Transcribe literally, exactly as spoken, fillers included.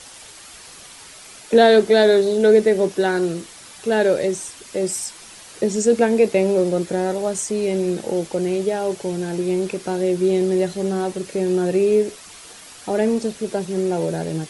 Claro, claro, eso es lo que tengo plan. Claro, es, es, ese es el plan que tengo, encontrar algo así en, o con ella o con alguien que pague bien media jornada, porque en Madrid ahora hay mucha explotación laboral en la